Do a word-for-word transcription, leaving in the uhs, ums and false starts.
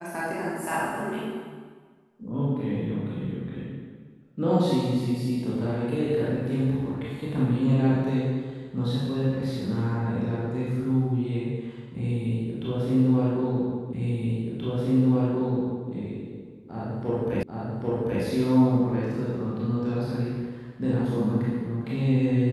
bastante cansada también. Ok, ok, ok. No, sí, sí, sí, total, hay que dedicarle tiempo porque es que también el arte no se puede presionar, el arte fluye, eh, tú haciendo algo, eh, tú haciendo algo eh, a- por presión, por esto, de pronto no te va a salir de la forma que tú lo quieres.